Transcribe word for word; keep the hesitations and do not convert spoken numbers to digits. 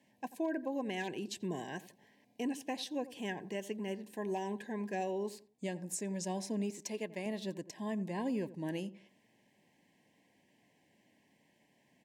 affordable amount each month in a special account designated for long-term goals. Young consumers also need to take advantage of the time value of money